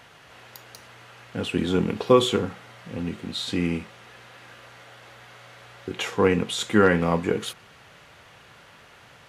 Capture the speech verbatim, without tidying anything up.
as we zoom in closer, and you can see the terrain obscuring objects.